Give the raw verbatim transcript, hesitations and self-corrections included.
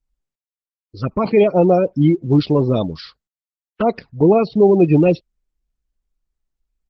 За пахаря она и вышла замуж. Так была основана династия